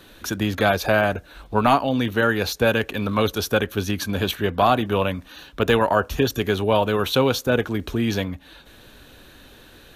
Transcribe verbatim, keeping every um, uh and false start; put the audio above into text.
that these guys had were not only very aesthetic and the most aesthetic physiques in the history of bodybuilding, but they were artistic as well. They were so aesthetically pleasing.